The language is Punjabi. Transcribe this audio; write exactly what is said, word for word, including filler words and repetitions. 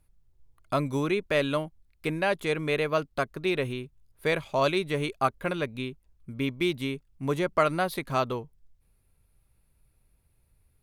ਅੰਗੂਰੀ ਪਹਿਲੋਂ ਕਿੰਨਾ ਚਿਰ ਮੇਰੇ ਵੱਲ ਤੱਕਦੀ ਰਹੀ, ਫਿਰ ਹੌਲੀ ਜਿਹੀ ਆਖਣ ਲੱਗੀ, ਬੀਬੀ ਜੀ, ਮੁਝੇ ਪੜ੍ਹਨਾ ਸਿਖਾ ਦੋ.